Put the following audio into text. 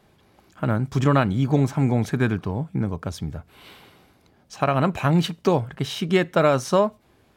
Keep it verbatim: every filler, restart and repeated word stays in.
하는 부지런한 이공삼공 세대들도 있는 것 같습니다. 살아가는 방식도 이렇게 시기에 따라서